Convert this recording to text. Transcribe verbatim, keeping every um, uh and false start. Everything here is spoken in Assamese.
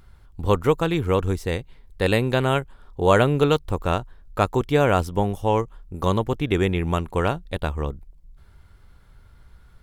ভদ্ৰকালী হ্ৰদ হৈছে তেলেংগানাৰ ৱাৰাংগলত থকা কাকতীয়া ৰাজবংশৰ গণপতি দেৱে নিৰ্মাণ কৰা এটা হ্ৰদ।